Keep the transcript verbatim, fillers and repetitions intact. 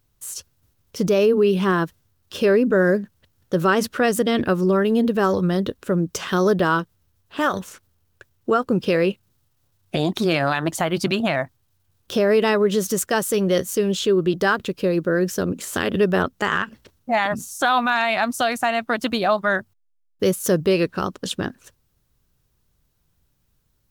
Today we have Carrie Berg, the Vice President of Learning and Development from Teladoc Health. Welcome, Carrie. Thank you. I'm excited to be here. Carrie and I were just discussing that soon she will be Doctor Carrie Berg, so I'm excited about that. Yes, so am I. I'm so excited for it to be over. It's a big accomplishment.